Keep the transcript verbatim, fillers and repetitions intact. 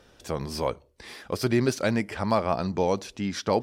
soll. Außerdem ist eine Kamera an Bord, die Staub